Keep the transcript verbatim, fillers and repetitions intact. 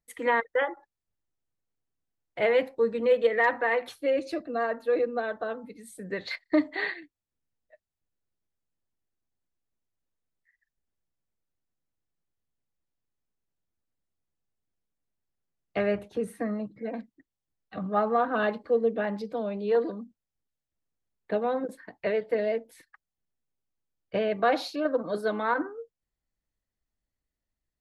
Eskilerden, evet, bugüne gelen belki de çok nadir oyunlardan birisidir. Evet, kesinlikle. Vallahi harika olur, bence de oynayalım. Tamam mı? Evet, evet. Ee, başlayalım o zaman.